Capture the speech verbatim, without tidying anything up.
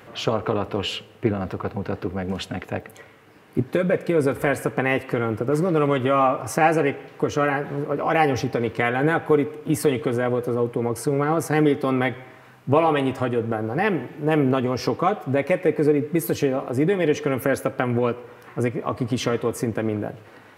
sarkalatos pillanatokat mutattuk meg most nektek. Itt többet kihozott Verstappen egy körön, tehát azt gondolom, hogy a százalékos arány, vagy arányosítani kellene, akkor itt iszonyú közel volt az autó maximumához, Hamilton meg valamennyit hagyott benne. Nem, nem nagyon sokat, de kettő közül itt biztos, hogy az időmérős körön Verstappen volt, az, aki kisajtolt szinte mindent.